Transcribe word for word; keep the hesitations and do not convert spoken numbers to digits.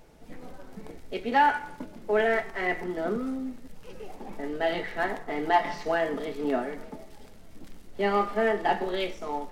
Et puis là, voilà un bonhomme, un maréchal, un marsouin de Brésignol, qui est en train de labourer son